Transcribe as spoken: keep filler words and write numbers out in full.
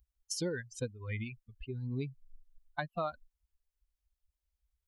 "Sir," said the lady, appealingly, "I thought